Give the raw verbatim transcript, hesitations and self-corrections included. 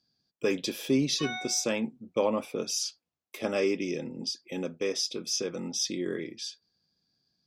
They defeated the Saint Boniface Canadiens in a best-of-seven series.